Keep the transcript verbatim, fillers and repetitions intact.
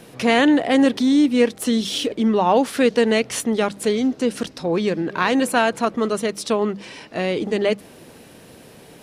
Kernenergie wird sich im Laufe der nächsten Jahrzehnte verteuern. Einerseits hat man das jetzt schon äh, in den letzten